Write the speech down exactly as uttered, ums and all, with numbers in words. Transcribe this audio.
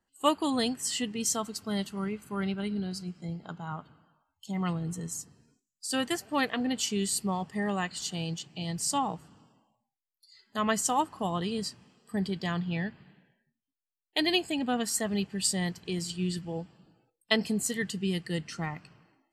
Focal lengths should be self-explanatory for anybody who knows anything about camera lenses. So at this point, I'm going to choose small parallax change and solve. Now my solve quality is printed down here, and anything above a seventy percent is usable and considered to be a good track.